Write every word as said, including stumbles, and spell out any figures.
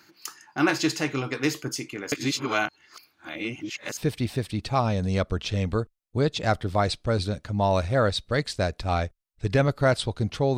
And let's just take a look at this particular position where a fifty fifty tie in the upper chamber, which, after Vice President Kamala Harris breaks that tie, the Democrats will control